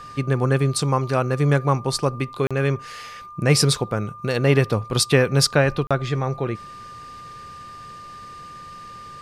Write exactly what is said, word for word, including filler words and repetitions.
nebo nevím, co mám dělat, nevím, jak mám poslat Bitcoin, nevím, nejsem schopen, ne, nejde to. Prostě dneska je to tak, že mám kolik?